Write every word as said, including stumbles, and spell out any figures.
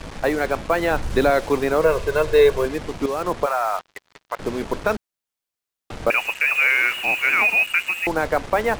hay una campaña de la Coordinadora Nacional de Movimientos Ciudadanos para, parte muy importante, para una campaña